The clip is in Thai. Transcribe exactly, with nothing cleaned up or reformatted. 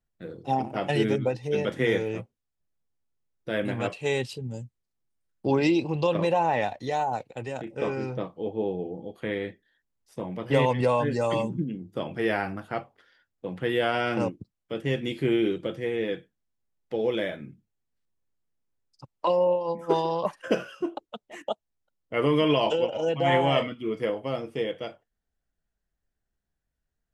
เอออ่าคำถามคืออันนี้เป็นประเทเป็นประเทศศเลยครับได้ไหมครับเป็นประเทศใช่ไหมอุ๊ยคุณต้ตอบนไม่ได้อ่ะยากอันเนี้ยเออติ๊กตอกติ๊กตอกโอ้โหโอเคสองประเทศยอมยอมยอมสองพยางค์นะครับสองพยางค์ครับประเทศนี้คือประเทศโปแลนด์ อ๋อ แต่ต้นก็หลอกเออเราเออได้ให้ว่ามันอยู่แถวฝรั่งเศสอะ